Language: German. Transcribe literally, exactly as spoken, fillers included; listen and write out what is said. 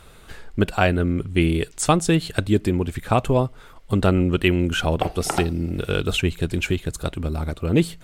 mit einem W zwanzig, addiert den Modifikator und dann wird eben geschaut, ob das den, äh, das Schwierigkeits-, den Schwierigkeitsgrad überlagert oder nicht.